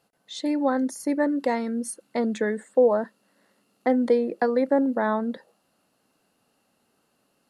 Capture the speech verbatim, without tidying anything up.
She won seven games and drew four, in the eleven round.